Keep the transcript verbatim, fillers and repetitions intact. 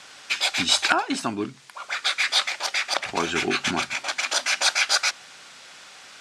Ah, Istanbul. trois zéro, ouais.